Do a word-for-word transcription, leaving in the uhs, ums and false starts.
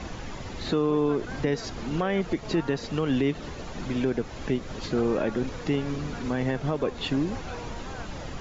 So there's my picture, there's no lift below the pig, so I don't think might have. How about you?